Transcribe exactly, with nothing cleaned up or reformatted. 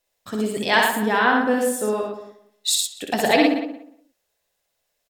auch in diesen ersten Jahren bist, so, also eigentlich